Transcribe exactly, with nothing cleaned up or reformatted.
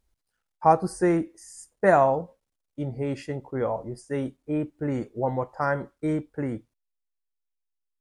How to say spell in Haitian Creole? You say appeler. One more time, appeler.